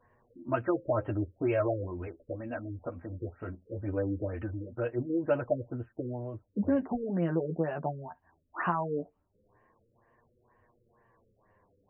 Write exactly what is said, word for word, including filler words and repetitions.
My job title is C L O, which, I mean, that means something different everywhere you go, doesn't it? But it means I look after the stores. Could you tell me a little bit about how